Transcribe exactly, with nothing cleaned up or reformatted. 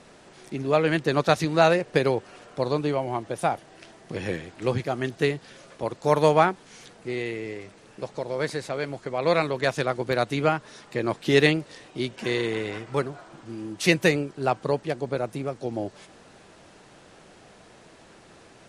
indudablemente en otras ciudades, pero ¿por dónde íbamos a empezar? Pues eh, lógicamente por Córdoba, que los cordobeses sabemos que valoran lo que hace la cooperativa, que nos quieren y que, bueno, sienten la propia cooperativa como